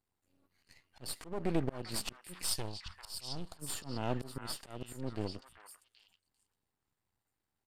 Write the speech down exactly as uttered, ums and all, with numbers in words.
As probabilidades de pixel são condicionadas no estado de modelo.